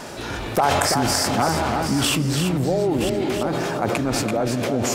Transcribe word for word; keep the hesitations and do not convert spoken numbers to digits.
táxis, né? Isso desenvolve, né, aqui na cidade um consumo